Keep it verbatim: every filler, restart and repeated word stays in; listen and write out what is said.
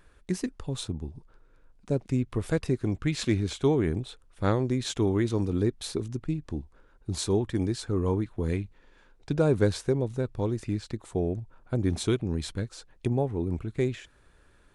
Is it possible that the prophetic and priestly historians found these stories on the lips of the people, and sought in this heroic way to divest them of their polytheistic form and, in certain respects, immoral implication?